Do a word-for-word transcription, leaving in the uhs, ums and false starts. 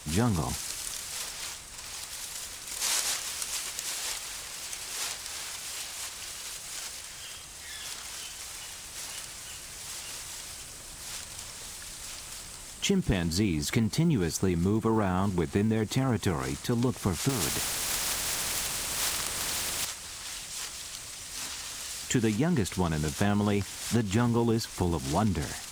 Jungle. Chimpanzees continuously move around within their territory to look for food. To the youngest one in the family, the jungle is full of wonder.